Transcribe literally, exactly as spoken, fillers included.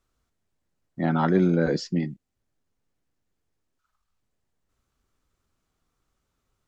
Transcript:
يعني عليه الاسمين.